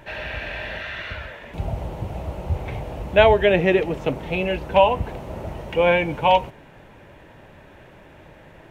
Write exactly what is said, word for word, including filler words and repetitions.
Now we're going to hit it with some painter's caulk. Go ahead and caulk